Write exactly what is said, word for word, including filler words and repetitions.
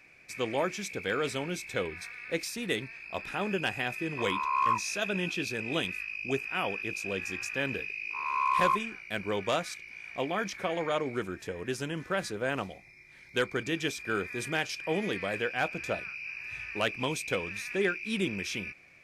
It's the largest of Arizona's toads, exceeding a pound and a half in weight and seven inches in length without its legs extended. Heavy and robust, a large Colorado river toad is an impressive animal. Their prodigious girth is matched only by their appetite. Like most toads, they are eating machines.